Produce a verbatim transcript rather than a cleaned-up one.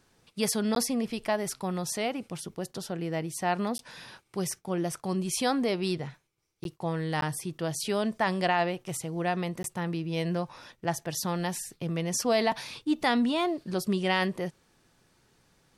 Y eso no significa desconocer y, por supuesto, solidarizarnos pues con la condición de vida y con la situación tan grave que seguramente están viviendo las personas en Venezuela y también los migrantes.